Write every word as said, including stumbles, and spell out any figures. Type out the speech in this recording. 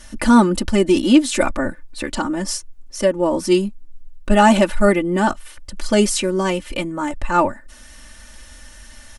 "Come to play the eavesdropper, Sir Thomas," said Wolsey, "but I have heard enough to place your life in my power."